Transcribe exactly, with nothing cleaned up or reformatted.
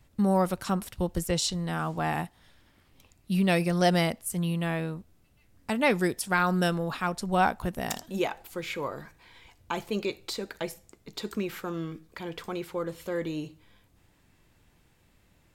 more of a comfortable position now where you know your limits and you know, I don't know, routes around them or how to work with it? Yeah, for sure. I think it took I it took me from kind of twenty-four to thirty